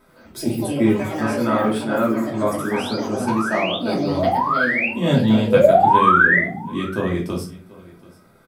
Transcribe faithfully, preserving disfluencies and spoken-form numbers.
Psychicky zase náročné, abych vás to zase, zase vysávat. Nie, nie, nie, taká, že je to, je to